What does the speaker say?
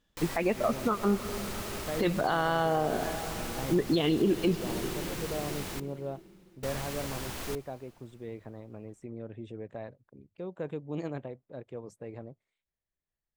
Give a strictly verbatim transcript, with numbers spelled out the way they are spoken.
الحاجات اصلا تبقى يعني ال ال সিনিয়ররা দেড় হাজার মানুষকে কাকে খুঁজবে এখানে, মানে সিনিয়র হিসেবে কা- কেউ কাকে গুনে না টাইপ আর কি অবস্থা এখানে।